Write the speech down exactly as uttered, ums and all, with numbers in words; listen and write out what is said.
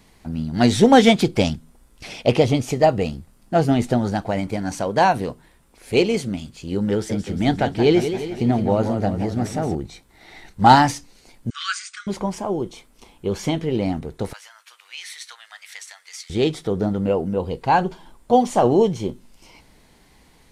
caminho. Mas uma a gente tem, é que a gente se dá bem. Nós não estamos na quarentena saudável, felizmente, e o meu sentimento àqueles que não gozam da mesma saúde. Mas nós estamos com saúde. Eu sempre lembro, estou fazendo tudo isso, estou me manifestando desse jeito, estou dando o meu, o meu recado, com saúde.